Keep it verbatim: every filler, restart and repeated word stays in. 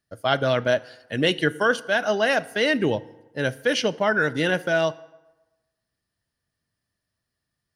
a five dollar bet, and make your first bet a layup. FanDuel, an official partner of the N F L.